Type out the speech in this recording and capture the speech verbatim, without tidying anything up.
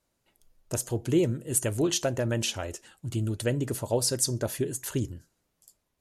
Das Problem ist der Wohlstand der Menschheit, und die notwendige Voraussetzung dafür ist Frieden.